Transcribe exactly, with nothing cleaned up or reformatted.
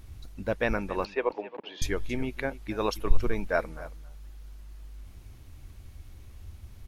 Depenen de la seva composició química i de l'estructura interna.